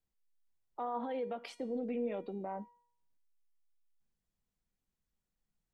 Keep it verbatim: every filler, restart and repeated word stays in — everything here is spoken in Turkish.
Aa, hayır, bak işte bunu bilmiyordum ben.